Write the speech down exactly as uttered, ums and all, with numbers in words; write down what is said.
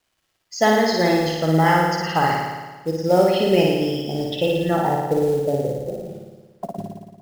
Summers range from mild to hot, with low humidity and occasional afternoon thunderstorms.